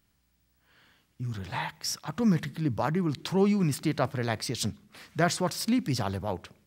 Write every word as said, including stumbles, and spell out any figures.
You relax. Automatically, body will throw you in a state of relaxation. That's what sleep is all about.